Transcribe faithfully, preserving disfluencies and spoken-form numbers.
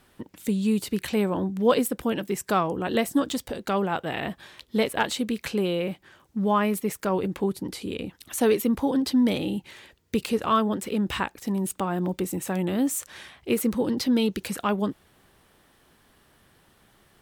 for you to be clear on what is the point of this goal. Like, let's not just put a goal out there. Let's actually be clear. Why is this goal important to you? So it's important to me because I want to impact and inspire more business owners. It's important to me because I want